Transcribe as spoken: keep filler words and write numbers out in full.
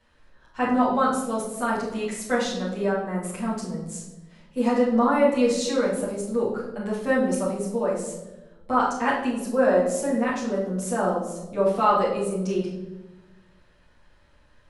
had not once lost sight of the expression of the young man's countenance. He had admired the assurance of his look and the firmness of his voice, but at these words, so natural in themselves, "Your father is indeed..."